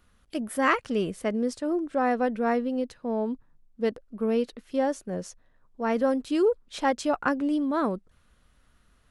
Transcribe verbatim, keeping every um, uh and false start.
Exactly, said Mister Hoopdriver, driving it home with great fierceness. Why don't you shut your ugly mouth?